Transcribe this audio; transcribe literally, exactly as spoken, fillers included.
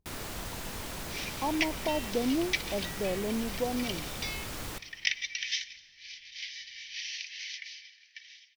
Amakpagbemu eve le nugbɔ nɛ.